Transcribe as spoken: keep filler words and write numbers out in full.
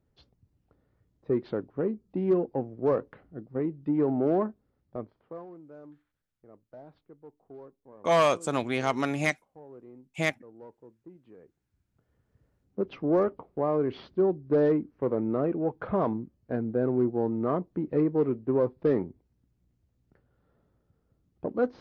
Takes a great deal of work, a great deal more than throwing them in a basketball court or ก็สนุกดีครับมันแฮกแฮก Let's work while it is still day, for the night will come and then we will not be able to do a thing. But let's